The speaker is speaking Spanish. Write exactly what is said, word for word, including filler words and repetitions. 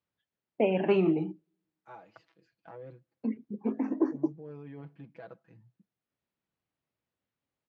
Terrible. Ay, pues, a ver, ¿cómo puedo yo explicarte?